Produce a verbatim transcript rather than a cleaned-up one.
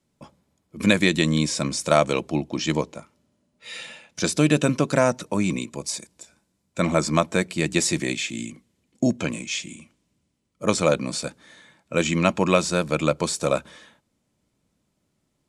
V nevědění jsem strávil půlku života. Přesto jde tentokrát o jiný pocit. Tenhle zmatek je děsivější, úplnější. Rozhlédnu se. Ležím na podlaze vedle postele.